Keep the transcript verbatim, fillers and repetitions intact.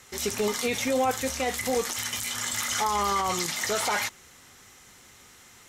You can, if you want, you can put um just a